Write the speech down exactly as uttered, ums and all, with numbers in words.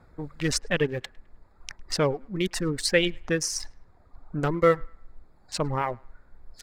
we'll just edit it. So we need to save this number somehow.